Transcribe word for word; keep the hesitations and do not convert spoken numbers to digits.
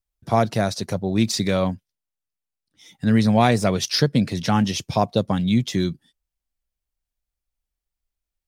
podcast a couple of weeks ago. And the reason why is I was tripping because John just popped up on YouTube.